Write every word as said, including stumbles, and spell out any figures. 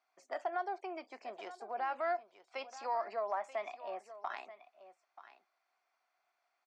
That's another thing that you can do. So whatever fits your, your lesson is fine.